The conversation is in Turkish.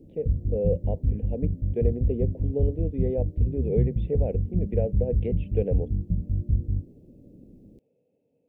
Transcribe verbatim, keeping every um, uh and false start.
ki e, Abdülhamit döneminde ya kullanılıyordu ya yaptırılıyordu. Öyle bir şey vardı değil mi? Biraz daha geç dönem o.